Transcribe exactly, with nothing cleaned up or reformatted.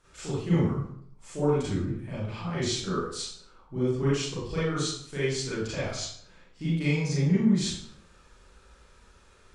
full humor, fortitude, and high spirits with which the players face their task, he gains a new respect